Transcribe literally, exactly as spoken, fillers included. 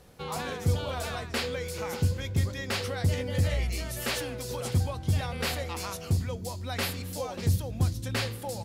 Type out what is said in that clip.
I'm living well like the ladies, bigger than crack in the eighties. Soon to push the bucky, I'm Mercedes. Blow up like C four, there's so much to live for.